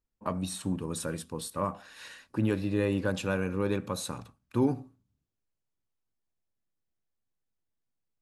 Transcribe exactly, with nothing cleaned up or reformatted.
ha vissuto questa risposta, va. Quindi io ti direi di cancellare l'errore del passato. Tu?